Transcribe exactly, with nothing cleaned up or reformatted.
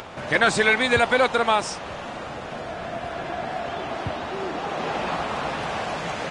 Que no se le olvide la pelota más.